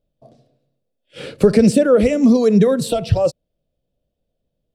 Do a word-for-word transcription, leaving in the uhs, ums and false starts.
For consider him who endured such hostility